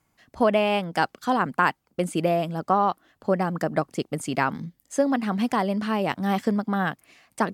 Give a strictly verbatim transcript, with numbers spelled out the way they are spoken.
โพแดงกับข้าวหลามตัดเป็นสีแดงแล้วก็โพดำกับดอกจิกเป็นสีดำซึ่งมันทำให้การเล่นไพ่อ่ะง่ายขึ้นมากๆจาก